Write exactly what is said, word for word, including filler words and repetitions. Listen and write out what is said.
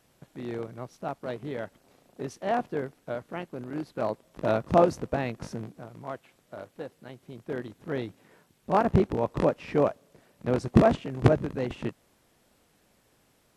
for you, and I'll stop right here, is after uh, Franklin Roosevelt uh, closed the banks on uh, March fifth, nineteen thirty-three, a lot of people were caught short. There was a question whether they should